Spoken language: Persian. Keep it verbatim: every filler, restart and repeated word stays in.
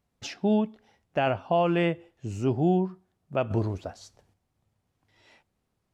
مشهود در حال ظهور و بروز است.